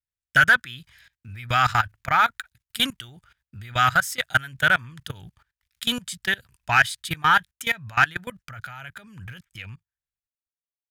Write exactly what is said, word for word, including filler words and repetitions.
तदपि विवाहात् प्राक्, किन्तु विवाहस्य अनन्तरं तु किञ्चित् पाश्चिमात्यबालिवुड् प्रकारकं नृत्यं